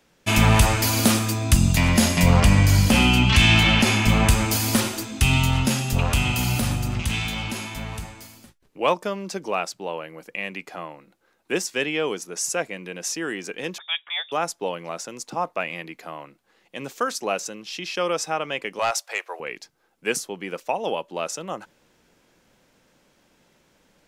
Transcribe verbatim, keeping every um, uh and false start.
Welcome to Glassblowing with Andy Cohn. This video is the second in a series of intricate glassblowing lessons taught by Andy Cohn. In the first lesson, she showed us how to make a glass paperweight. This will be the follow-up lesson on